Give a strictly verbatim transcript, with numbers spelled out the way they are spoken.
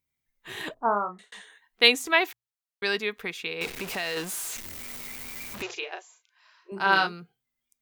Um, thanks to my friends, I really do appreciate because B T S. Mm-hmm. Um,